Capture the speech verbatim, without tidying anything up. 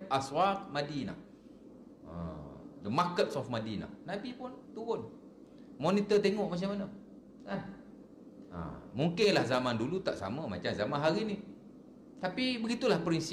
Aswaq Madinah, uh, the markets of Madinah. Nabi pun turun monitor tengok macam mana kan? Ha, mungkinlah zaman dulu tak sama macam zaman hari ni, tapi begitulah prinsip